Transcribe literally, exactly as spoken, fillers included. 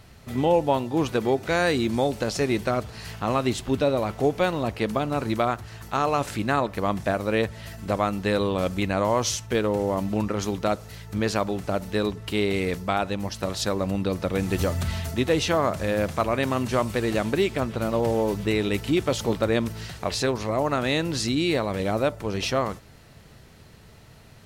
Molt bon gust de boca i molta serietat en la disputa de la Copa, en la que van arribar a la final, que van perdre davant del Vinaròs, però amb un resultat més avoltat del que va demostrar-se al damunt del terreny de joc. Dit això, eh, parlarem amb Joan Pere Llambric, entrenador de l'equip, escoltarem els seus raonaments i a la vegada, doncs això,